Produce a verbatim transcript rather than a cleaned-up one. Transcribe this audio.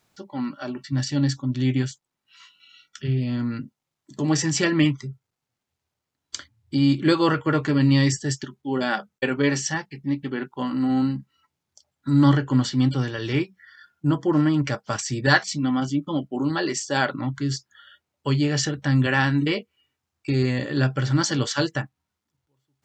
con alucinaciones, con delirios, eh, como esencialmente. Y luego recuerdo que venía esta estructura perversa que tiene que ver con un no reconocimiento de la ley, no por una incapacidad, sino más bien como por un malestar, ¿no? Que es, o llega a ser tan grande que la persona se lo salta.